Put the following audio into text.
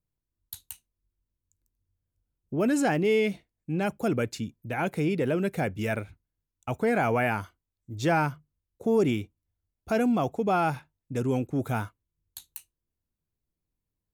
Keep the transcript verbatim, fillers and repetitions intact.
Wani zane na kwalbati da aka yi da launuka biyar. Akwai rawaya, ja, kore, farin makuba da ruwan kuka.